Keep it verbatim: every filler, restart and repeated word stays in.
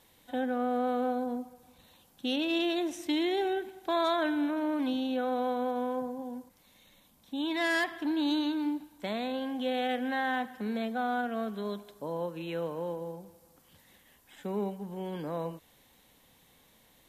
Készült pannonia, kinek mint tengernek megáradott havja, sok vonag